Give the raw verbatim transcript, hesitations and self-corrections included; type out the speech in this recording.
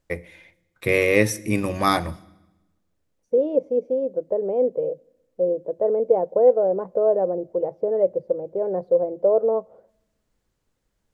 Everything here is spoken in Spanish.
que es inhumano. Sí, sí, sí, totalmente. Eh, totalmente de acuerdo. Además, toda la manipulación a la que sometieron a sus entornos